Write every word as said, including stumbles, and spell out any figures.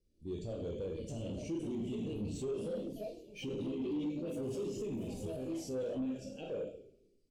The Otago at that time, should we keep them certain? Should we be resisting this? It's, uh, I mean, it's Abbott.